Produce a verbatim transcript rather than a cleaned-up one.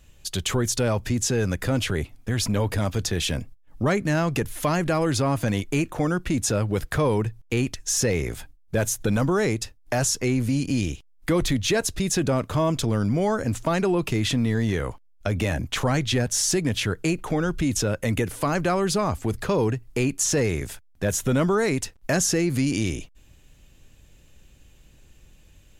It's Detroit-style pizza in the country. There's no competition. Right now, get five dollars off any eight-corner pizza with code eight save. That's the number eight, S A V E. Go to jets pizza dot com to learn more and find a location near you. Again, try Jet's signature eight-corner pizza and get five dollars off with code eight save. That's the number eight, S A V E.